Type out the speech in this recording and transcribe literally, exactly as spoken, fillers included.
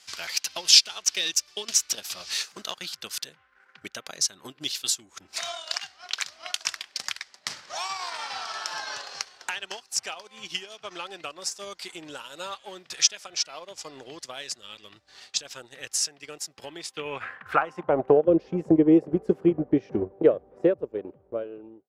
Pracht aus Staatsgeld und Treffer. Und auch ich durfte mit dabei sein und mich versuchen. Eine Mordsgaudi hier beim Langen Donnerstag in Lana und Stefan Stauder von Rot-Weißen Adlern. Stefan, jetzt sind die ganzen Promis da fleißig beim Torwandschießen gewesen. Wie zufrieden bist du? Ja, sehr zufrieden, weil